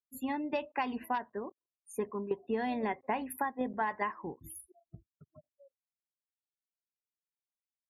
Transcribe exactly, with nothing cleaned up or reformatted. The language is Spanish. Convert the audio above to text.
de califato se convirtió en la taifa de Badajoz.